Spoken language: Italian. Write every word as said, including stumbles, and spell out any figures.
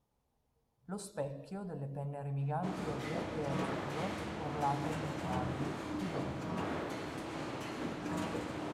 Lo specchio, delle penne remiganti del verde e azzurro, orlate di metalli.